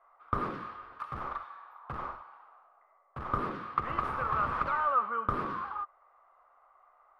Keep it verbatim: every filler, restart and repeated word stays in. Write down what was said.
Mister Rastala will...